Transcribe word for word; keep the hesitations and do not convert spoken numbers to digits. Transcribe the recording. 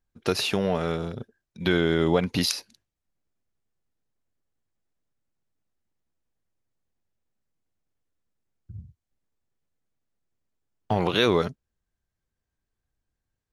adaptation euh, de One Piece. En vrai, ouais.